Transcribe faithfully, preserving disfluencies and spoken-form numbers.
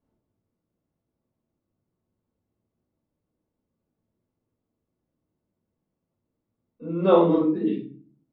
Não, não tem.